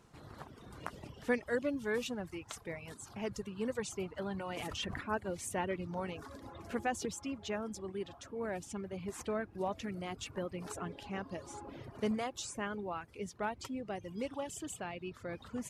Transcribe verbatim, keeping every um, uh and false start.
For an urban version of the experience, head to the University of Illinois at Chicago Saturday morning. Professor Steve Jones will lead a tour of some of the historic Walter Netsch buildings on campus. The Netsch Soundwalk is brought to you by the Midwest Society for Acoustic